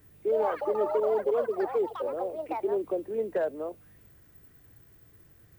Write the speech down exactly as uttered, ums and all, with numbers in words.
Tiene, tiene, tiene un interrogante que es esto, ¿no? Que tiene un control interno